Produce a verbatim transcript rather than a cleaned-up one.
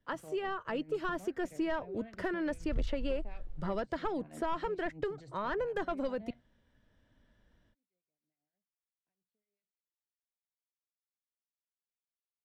अस्य ऐतिहासिकस्य उत्खननस्य विषये भवतः उत्साहं द्रष्टुम् आनन्दः भवति।